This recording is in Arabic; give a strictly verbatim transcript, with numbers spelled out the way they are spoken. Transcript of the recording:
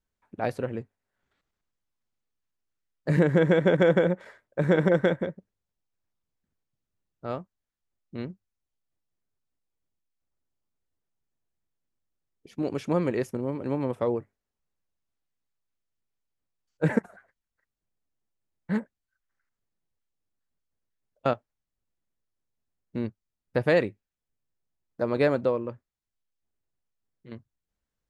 لا عايز تروح ليه؟ اه. مم. مش م... مش مهم الاسم، المهم المهم مفعول. اه. مم. سفاري. ده ما جامد ده والله. مم.